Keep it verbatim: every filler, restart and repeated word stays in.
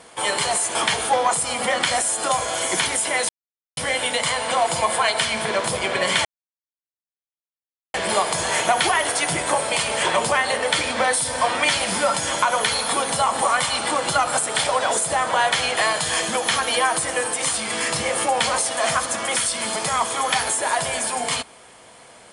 Before I see red, let's stop. If this hair's ready to end off, my fine keeping and put him in a headlock. Now why did you pick on me? And why let the reverse on me? Look, I don't need good luck, but I need good luck. That's a girl that will stand by me. And look, honey, I didn't diss you. Therefore, I shouldn't have to miss you. But now I feel like Saturday's all week.